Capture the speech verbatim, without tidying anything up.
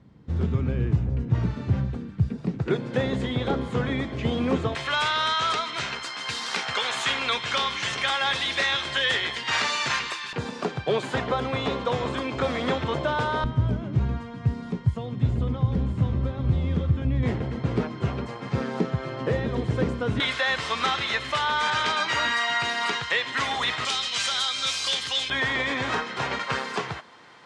Te donner le désir absolu qui nous enflamme, consigne nos corps jusqu'à la liberté. On s'épanouit dans une communion totale, sans dissonance, sans peur ni retenue. Et l'on s'extasie d'être mari et femme, éblouis par nos âmes confondues.